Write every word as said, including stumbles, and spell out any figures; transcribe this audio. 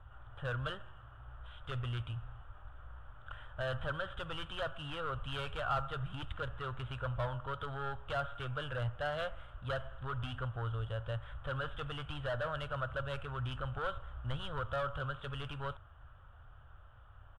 Thermal stability. Thermal stability आपकी ये होती है कि आप जब हीट करते हो किसी कंपाउंड को तो वो क्या स्टेबल रहता है या वो डीकम्पोज हो जाता है। थर्मल स्टेबिलिटी ज़्यादा होने का मतलब है कि वो डीकम्पोज नहीं होता, और थर्मल स्टेबिलिटी बहुत